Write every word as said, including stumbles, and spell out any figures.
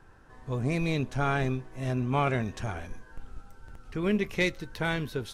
Bohemian time and modern time. To indicate the times of